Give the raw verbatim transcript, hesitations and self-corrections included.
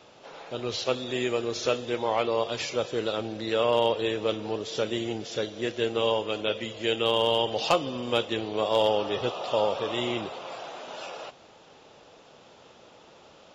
ونصلي ونسلم على أشرف الأنبياء والمرسلين سيدنا ونبينا محمد وآله الطاهرين.